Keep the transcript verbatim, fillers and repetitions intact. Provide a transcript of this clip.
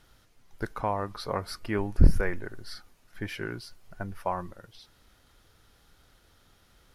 The Kargs are skilled sailors, fishers and farmers.